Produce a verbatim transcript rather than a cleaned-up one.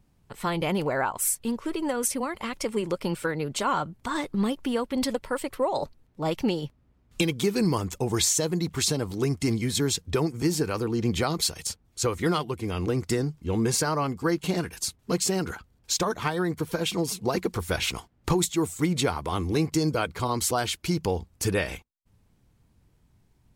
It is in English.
Find anywhere else, including those who aren't actively looking for a new job, but might be open to the perfect role, like me. In a given month, over seventy percent of LinkedIn users don't visit other leading job sites. So if you're not looking on LinkedIn, you'll miss out on great candidates, like Sandra. Start hiring professionals like a professional. Post your free job on linkedin dot com slash people today.